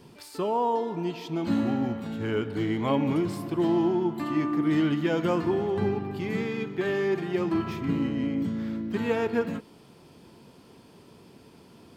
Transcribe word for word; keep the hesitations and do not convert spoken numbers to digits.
В солнечном кубке дымом из трубки крылья голубки, перья лучи трепет.